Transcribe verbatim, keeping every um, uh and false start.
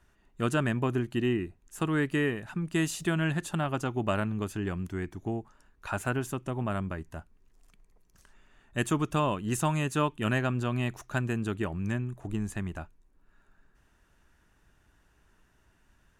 여자 멤버들끼리 서로에게 함께 시련을 헤쳐나가자고 말하는 것을 염두에 두고 가사를 썼다고 말한 바 있다. 애초부터 이성애적 연애 감정에 국한된 적이 없는 곡인 셈이다.